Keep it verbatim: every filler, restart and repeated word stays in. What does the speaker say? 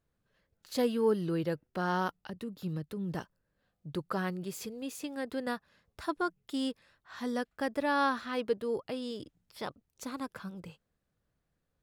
ꯆꯌꯣꯜ ꯂꯣꯏꯔꯛꯄ ꯑꯗꯨꯒꯤ ꯃꯇꯨꯡꯗ ꯗꯨꯀꯥꯟꯒꯤ ꯁꯤꯟꯃꯤꯁꯤꯡ ꯑꯗꯨꯅ ꯊꯕꯛꯀꯤ ꯍꯜꯂꯛꯀꯗ꯭ꯔꯥ ꯍꯥꯏꯕꯗꯨ ꯑꯩ ꯆꯞ ꯆꯥꯅ ꯈꯪꯗꯦ꯫